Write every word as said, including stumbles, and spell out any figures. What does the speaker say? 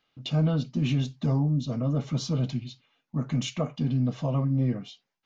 Antennas, dishes, domes and other facilities were constructed in the following years.